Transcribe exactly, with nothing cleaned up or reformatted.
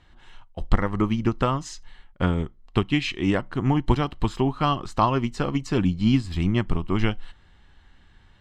opravdový dotaz, totiž jak můj pořad poslouchá stále více a více lidí, zřejmě protože